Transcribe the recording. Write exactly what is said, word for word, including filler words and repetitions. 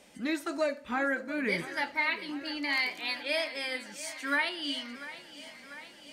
These look like pirate booty. This is a packing peanut, and it is straying